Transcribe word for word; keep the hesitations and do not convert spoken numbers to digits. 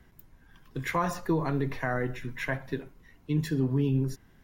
The tricycle undercarriage retracted into the wings.